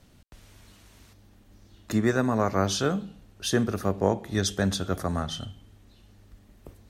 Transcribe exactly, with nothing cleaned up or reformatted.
Qui ve de mala raça sempre fa poc i es pensa que fa massa.